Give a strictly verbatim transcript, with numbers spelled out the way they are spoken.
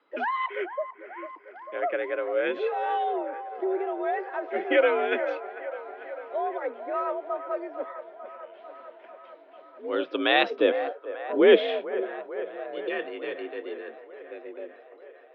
Yeah, can I get a wish? No! Can we get a wish? I'm trying to get a wish. Oh my god, what the fuck is that? Where's the Mastiff? Wish. He did, he did, he did, he did. He did, he did.